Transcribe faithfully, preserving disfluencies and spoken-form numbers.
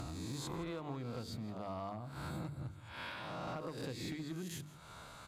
소리야 모임 같습니다. 하덕자 씨 집은